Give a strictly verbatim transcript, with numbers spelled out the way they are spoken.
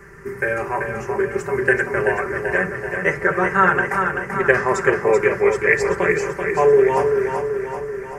ja hahmon sovitusta, miten ne pelaa, miten ehkä vähän, miten Haskell-koodia voisi testata, jos haluaa.